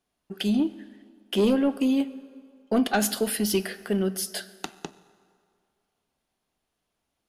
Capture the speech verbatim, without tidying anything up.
Geologie und Astrophysik genutzt.